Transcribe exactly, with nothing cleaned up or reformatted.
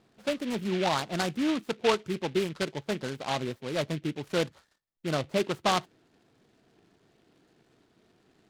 thinking as you want, and I do support people being critical thinkers, obviously. I think people should, you know, take responsibility